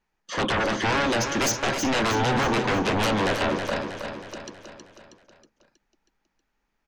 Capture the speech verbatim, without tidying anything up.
Fotografiaron las tres páginas del libro que contenían la carta.